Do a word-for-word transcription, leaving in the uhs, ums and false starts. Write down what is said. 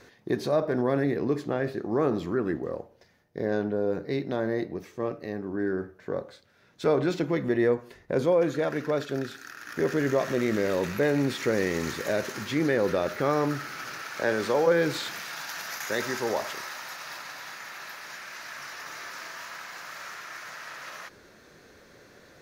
It's up and running. It looks nice. It runs really well. And uh, eight nine eight with front and rear trucks. So just a quick video. As always, if you have any questions, feel free to drop me an email, ben's trains at gmail dot com. And as always, thank you for watching.